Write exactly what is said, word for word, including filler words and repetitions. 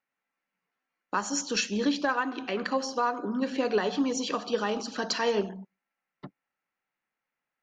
Was ist so schwierig daran, die Einkaufswagen ungefähr gleichmäßig auf die Reihen zu verteilen?